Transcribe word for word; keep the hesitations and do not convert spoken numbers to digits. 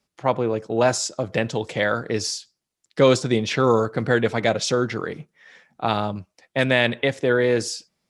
probably like less of dental care is goes to the insurer compared to if I got a surgery. Um, and then if there is